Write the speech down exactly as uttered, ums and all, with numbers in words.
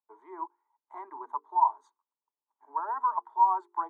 the view, and with applause. Wherever applause breaks